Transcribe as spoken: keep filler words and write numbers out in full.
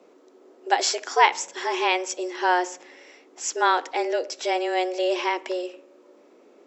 But she clasped her hands in hers, smiled and looked genuinely happy.